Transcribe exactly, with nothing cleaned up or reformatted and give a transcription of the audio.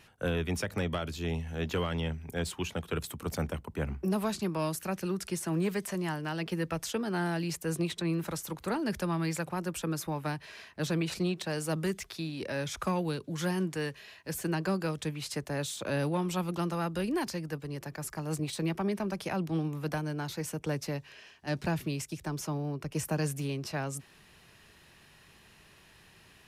Więc jak najbardziej działanie słuszne, które w stu procentach popieram. No właśnie, bo straty ludzkie są niewycenialne, ale kiedy patrzymy na listę zniszczeń infrastrukturalnych, to mamy i zakłady przemysłowe, rzemieślnicze, zabytki, szkoły, urzędy, synagogę oczywiście też. Łomża wyglądałaby inaczej, gdyby nie taka skala zniszczeń. Ja pamiętam taki album wydany na sześćsetlecie praw miejskich. Tam są takie stare zdjęcia.